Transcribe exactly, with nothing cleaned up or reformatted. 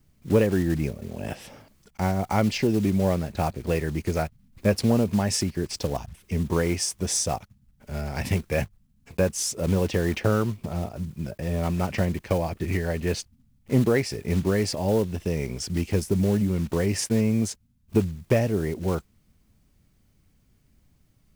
whatever you're dealing with. Uh, I'm sure there'll be more on that topic later, because I that's one of my secrets to life. Embrace the suck. Uh, I think that that's a military term, uh, and I'm not trying to co-opt it here. I just embrace it. Embrace all of the things, because the more you embrace things, the better it works.